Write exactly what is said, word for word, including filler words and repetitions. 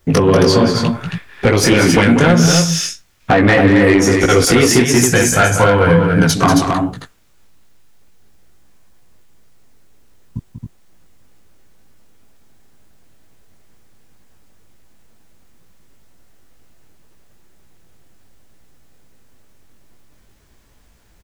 y todo eso. Pero si lo encuentras, ahí me, me dices, pero sí, sí existe, está el juego de, de spam.